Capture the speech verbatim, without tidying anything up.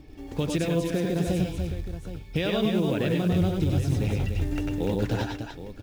こちらをお使いください。部屋番号は連番となっていますので、大方